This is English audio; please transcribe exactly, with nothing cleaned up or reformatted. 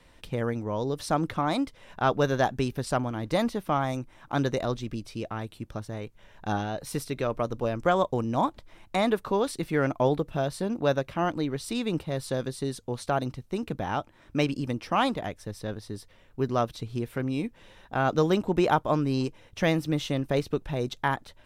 caring role of some kind, uh, whether that be for someone identifying under the L G B T I Q plus A uh, sister, girl, brother, boy umbrella or not. And of course, if you're an older person, whether currently receiving care services or starting to think about, maybe even trying to access services, we'd love to hear from you. Uh, the link will be up on the Transmission Facebook page at